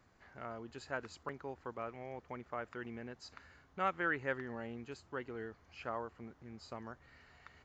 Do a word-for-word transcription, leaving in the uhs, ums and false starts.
Uh, we just had a sprinkle for about oh, twenty-five to thirty minutes. Not very heavy rain, just regular shower from the, in summer.